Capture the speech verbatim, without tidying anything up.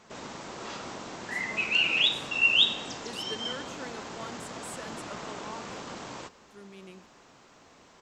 is the nurturing of one's sense of belonging through meaning